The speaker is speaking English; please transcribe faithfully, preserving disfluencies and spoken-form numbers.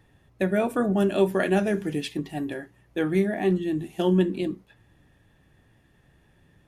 The Rover won over another British contender, the rear-engined Hillman Imp.